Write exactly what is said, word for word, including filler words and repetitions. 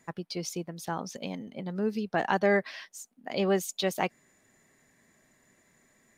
happy to see themselves in in a movie. But other, it was just I